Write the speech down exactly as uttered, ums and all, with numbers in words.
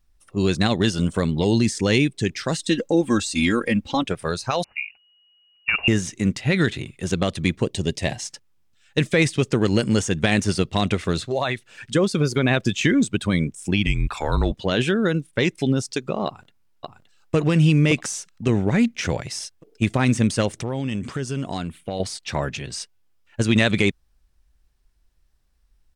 who has now risen from lowly slave to trusted overseer in Potiphar's house. His integrity is about to be put to the test. And faced with the relentless advances of Potiphar's wife, Joseph is going to have to choose between fleeting carnal pleasure and faithfulness to God. But when he makes the right choice, he finds himself thrown in prison on false charges. As we navigate